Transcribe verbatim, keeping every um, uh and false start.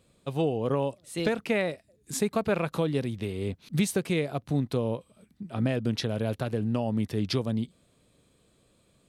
lavoro, sì. Perché sei qua per raccogliere idee, visto che appunto a Melbourne c'è la realtà del Nomit, i giovani